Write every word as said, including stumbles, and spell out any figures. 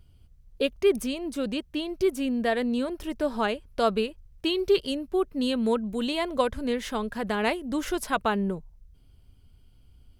একটি জিন যদি তিনটি জিন দ্বারা নিয়ন্ত্রিত হয়, তবে তিনটি ইনপুট নিয়ে মোট বুলিয়ান গঠনের সংখ্যা দাঁড়ায় দুশো ছাপান্ন।